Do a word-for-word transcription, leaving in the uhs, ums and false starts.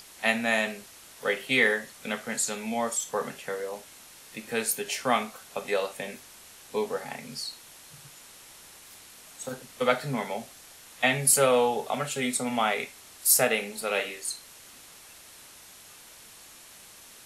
And then right here, I'm going to print some more support material because the trunk of the elephant overhangs. So I can go back to normal. And so I'm going to show you some of my settings that I use.